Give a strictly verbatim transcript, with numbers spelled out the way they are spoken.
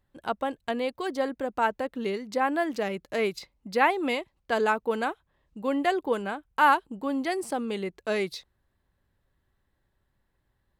अपन अनेको जलप्रपातक लेल जानल जाइत अछि जाहिमे तलाकोना, गुण्डलकोना आ गुंजन सम्मिलित अछि।